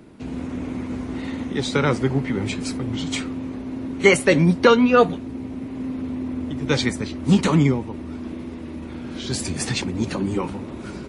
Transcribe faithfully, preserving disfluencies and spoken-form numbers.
Jeszcze raz wygłupiłem się w swoim życiu. Jestem ni to, ni owo. I ty też jesteś ni to, ni owo. Wszyscy jesteśmy ni to, ni owo.